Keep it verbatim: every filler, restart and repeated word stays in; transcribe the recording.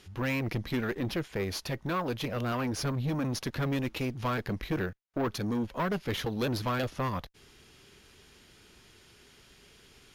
brain-computer interface technology allowing some humans to communicate via computer, or to move artificial limbs via thought.